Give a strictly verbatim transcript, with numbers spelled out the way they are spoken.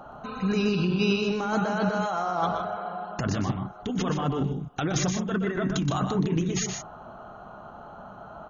तर्जमा, तुम फरमा दो अगर समुद्र मेरे रब की बातों के लिए